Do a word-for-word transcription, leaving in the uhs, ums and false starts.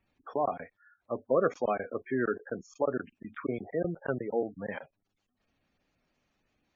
fly, a butterfly appeared and fluttered between him and the old man.